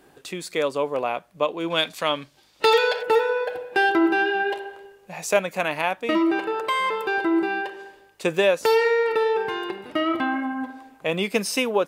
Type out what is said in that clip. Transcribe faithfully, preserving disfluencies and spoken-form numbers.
two scales overlap, but we went from sounding kind of happy to this. And you can see what